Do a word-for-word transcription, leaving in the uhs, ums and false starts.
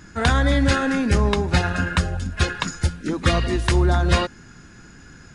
Running, running over. You got your soul and